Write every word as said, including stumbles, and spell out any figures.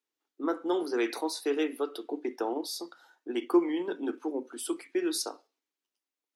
Maintenant vous avez transféré votre compétence, les communes ne pourront plus s'occuper de ça.